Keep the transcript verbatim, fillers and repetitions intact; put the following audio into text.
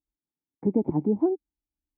그게 자기 환